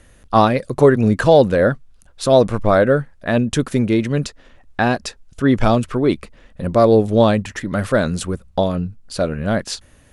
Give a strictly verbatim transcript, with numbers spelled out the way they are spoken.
I accordingly called there, saw the proprietor, and took the engagement at three pounds per week and a bottle of wine to treat my friends with on Saturday nights.